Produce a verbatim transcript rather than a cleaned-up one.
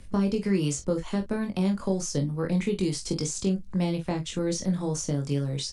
By degrees, both Hepburn and Colson were introduced to distinct manufacturers and wholesale dealers.